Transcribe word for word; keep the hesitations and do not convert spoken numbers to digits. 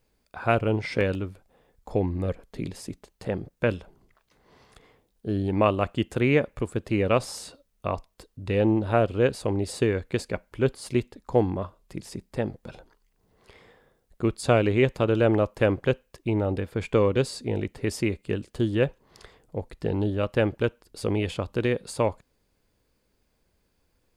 Herren själv kommer till sitt tempel. I Malaki tre profeteras att den Herre som ni söker ska plötsligt komma till sitt tempel. Guds härlighet hade lämnat templet innan det förstördes enligt Hesekiel tio, och det nya templet som ersatte det sak